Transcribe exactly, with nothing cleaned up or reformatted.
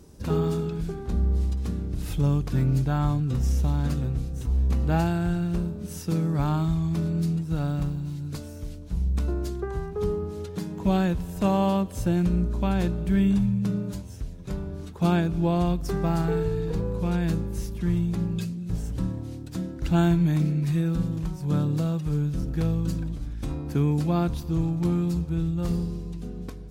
Floating down the silence that surrounds us. Quiet thoughts and quiet dreams, quiet walks by quiet streams, climbing hills where lovers go to watch the world below.